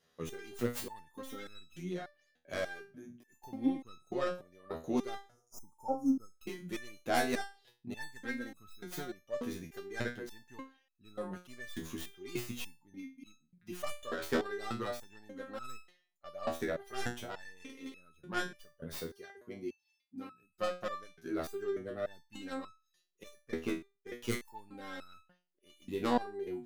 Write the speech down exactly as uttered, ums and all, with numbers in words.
inflazione, costo dell'energia, eh, comunque ancora come dire, una coda sul Covid che vede l'Italia neanche prendere in considerazione l'ipotesi di cambiare per esempio le normative sui flussi turistici, quindi di fatto stiamo regalando la stagione invernale ad Austria, alla Francia e, e alla Germania, cioè, per essere chiari, quindi non, parlo della stagione invernale alpina, no? eh, perché, perché con uh, le norme